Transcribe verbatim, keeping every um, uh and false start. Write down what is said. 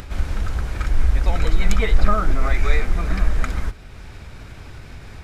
It's almost, if you get it turned the right way, it comes out.